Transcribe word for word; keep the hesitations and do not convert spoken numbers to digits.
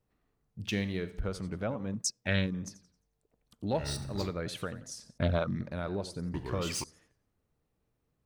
journey of personal development and lost a lot of those friends. Um, and I lost them because